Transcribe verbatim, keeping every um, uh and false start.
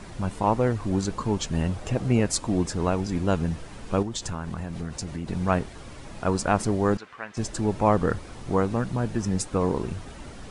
My father, who was a coachman, kept me at school till I was eleven, by which time I had learned to read and write. I was afterwards apprenticed to a barber, where I learnt my business thoroughly.